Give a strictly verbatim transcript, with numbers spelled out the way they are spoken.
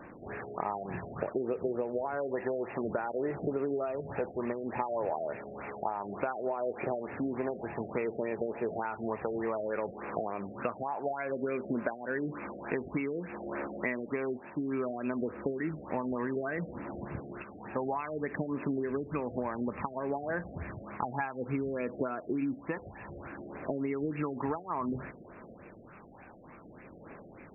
Um, there's, a, there's a wire that goes from the battery to the relay. That's the main power wire. Um, that wire should have a fuse in it just in case anything should happen with the relay. It'll, um, the hot wire that goes from the battery is here, and it goes to uh, number forty on the relay. The wire that comes from the original horn, the power wire, I have it here at uh, eighty-six, and the original ground